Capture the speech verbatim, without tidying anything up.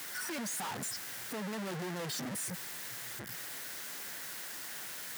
criticized for new regulations.